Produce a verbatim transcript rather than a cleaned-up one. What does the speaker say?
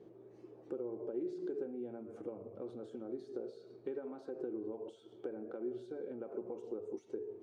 Però el país que tenien enfront els nacionalistes era massa heterodox per encabir-se en la proposta de Fuster.